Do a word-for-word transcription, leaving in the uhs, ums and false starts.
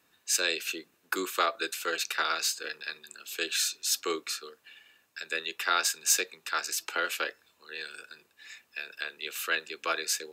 say if you goof up that first cast and, and a fish spooks, or and then you cast and the second cast is perfect, or you know, and and, and your friend, your buddy will say, well,